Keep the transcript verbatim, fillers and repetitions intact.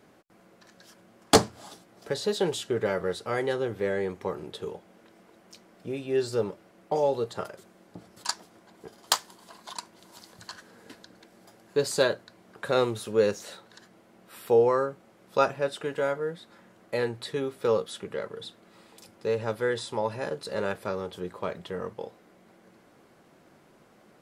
Precision screwdrivers are another very important tool. You use them all the time. This set comes with four flathead screwdrivers and two Phillips screwdrivers. They have very small heads and I found them to be quite durable.